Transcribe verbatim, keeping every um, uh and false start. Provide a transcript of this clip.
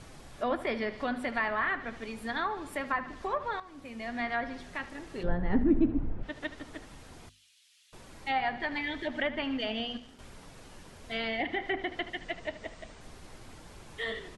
Ou seja, quando você vai lá pra prisão, você vai pro povão, entendeu? É melhor a gente ficar tranquila, né? É, eu também não tô pretendendo. É.